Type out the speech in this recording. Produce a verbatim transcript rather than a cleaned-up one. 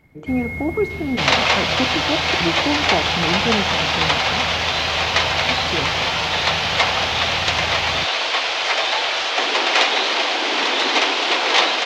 미팅으로 뽑을 수는 있는데 그렇게 꼭 못 뽑을 것 같은데 인터넷에서 보니까 혹시